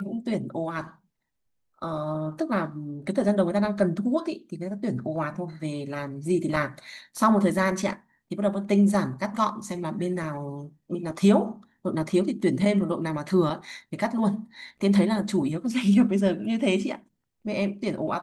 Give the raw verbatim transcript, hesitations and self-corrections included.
cũng tuyển ồ ạt. Ờ, tức là cái thời gian đầu người ta đang cần thu hút ý, thì người ta tuyển ồ ạt thôi, về làm gì thì làm. Sau một thời gian chị ạ, thì bắt đầu có tinh giản cắt gọn xem là bên nào bên nào thiếu, đội nào thiếu thì tuyển thêm, một đội nào mà thừa thì cắt luôn. Thì em thấy là chủ yếu các doanh nghiệp bây giờ cũng như thế chị ạ. Vậy em tuyển ồ ạt